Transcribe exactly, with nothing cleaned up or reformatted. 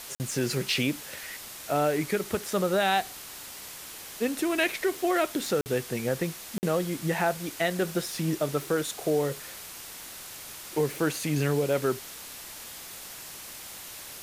licenses were cheap. Uh, you could have put some of that into an extra four episodes. I think. I think you know you, you have the end of the se- of the first core or first season or whatever